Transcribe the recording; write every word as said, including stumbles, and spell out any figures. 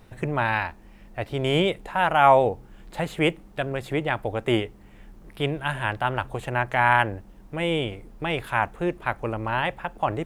ขึ้นมาแต่ทีนี้ถ้าเราใช้ชีวิตดำเนินชีวิตอย่างปกติกินอาหารตามหลักโภชนาการไม่ไม่ขาดพืชผักผลไม้พักผ่อนที่